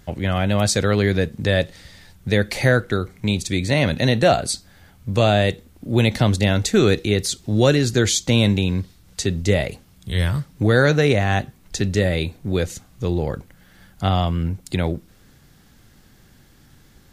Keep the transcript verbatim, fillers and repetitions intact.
You know, I know I said earlier that, that their character needs to be examined, and it does. But when it comes down to it, it's what is their standing today? Yeah. Where are they at today with the Lord? Um, you know,